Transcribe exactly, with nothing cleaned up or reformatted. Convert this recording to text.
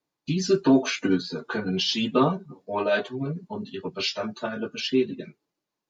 Diese Druckstöße können Schieber, Rohrleitungen und ihre Bestandteile beschädigen.